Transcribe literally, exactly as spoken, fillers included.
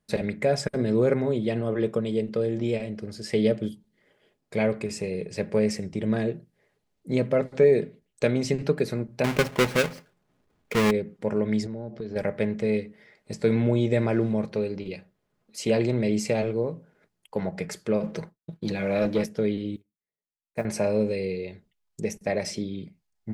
a mi casa, me duermo y ya no hablé con ella en todo el día, entonces ella, pues claro que se, se puede sentir mal. Y aparte, también siento que son tantas cosas que por lo mismo, pues de repente estoy muy de mal humor todo el día. Si alguien me dice algo, como que exploto. Y la verdad ya estoy cansado de, de estar así